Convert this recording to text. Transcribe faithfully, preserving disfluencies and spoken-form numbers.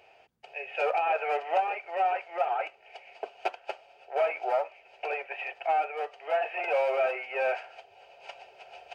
So either a right, right, right, weight one, I believe this is either a Brezzy or a, uh,